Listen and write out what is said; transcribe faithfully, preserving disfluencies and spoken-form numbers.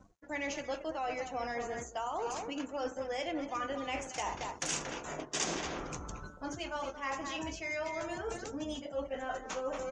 The printer should look with all your toners installed. We can close the lid and move on to the next step. Once we have all the packaging material removed, we need to open up both